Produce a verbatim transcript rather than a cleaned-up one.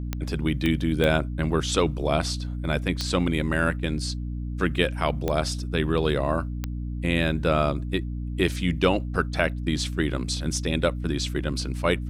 Granted, we do do that, and we're so blessed. And I think so many Americans forget how blessed they really are. And uh, it, if you don't protect these freedoms and stand up for these freedoms and fight for